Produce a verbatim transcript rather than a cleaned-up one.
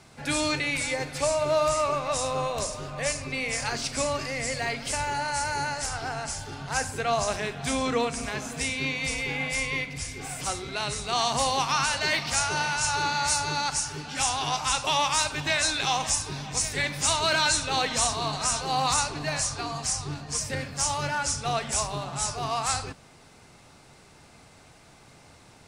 دوني تو إني أشكو إليك از راه دور و نزدیک صلی الله علیک یا ابا عبدالله حسین تار الله یا ابا عبدالله حسین تار الله یا ابا عبدالله